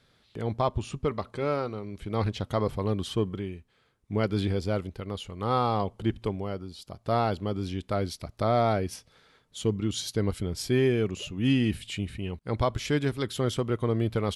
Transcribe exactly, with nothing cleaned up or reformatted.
É um papo super bacana, no final a gente acaba falando sobre moedas de reserva internacional, criptomoedas estatais, moedas digitais estatais, sobre o sistema financeiro, SWIFT, enfim. É um papo cheio de reflexões sobre a economia internacional.